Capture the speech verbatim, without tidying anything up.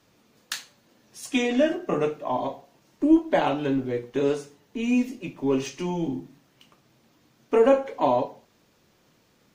Scalar product of two parallel vectors is equals to product of